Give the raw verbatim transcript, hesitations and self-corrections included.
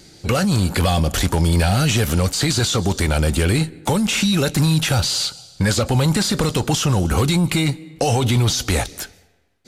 Blaník vám připomíná, že v noci ze soboty na neděli končí letní čas. Nezapomeňte si proto posunout hodinky o hodinu zpět.